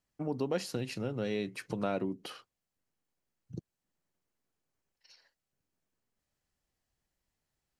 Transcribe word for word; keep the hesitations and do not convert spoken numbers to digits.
Mudou bastante, né? Não é tipo Naruto.